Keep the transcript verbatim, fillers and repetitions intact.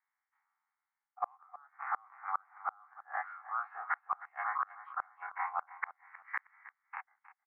Exclusive.